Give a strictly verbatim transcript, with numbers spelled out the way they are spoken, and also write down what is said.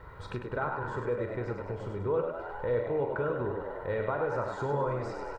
os que tratam sobre a defesa do consumidor, é, colocando é, várias ações,